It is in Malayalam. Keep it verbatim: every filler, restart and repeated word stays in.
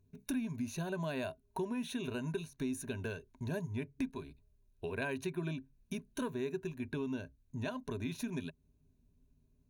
ഇത്രയും വിശാലമായ കൊമേഴ്ഷ്യൽ റെന്റൽ സ്പേസ് കണ്ട് ഞാൻ ഞെട്ടിപ്പോയി. ഒരാഴ്ചയ്ക്കുള്ളിൽ ഇത്ര വേഗത്തിൽ കിട്ടുമെന്ന് ഞാൻ പ്രതീക്ഷിച്ചിരുന്നില്ല.